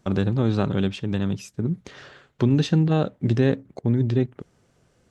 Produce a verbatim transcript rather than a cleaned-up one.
vardı elimde. O yüzden öyle bir şey denemek istedim. Bunun dışında bir de konuyu direkt